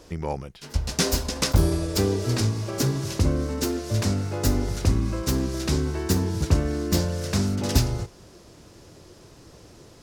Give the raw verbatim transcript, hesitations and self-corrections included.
moment.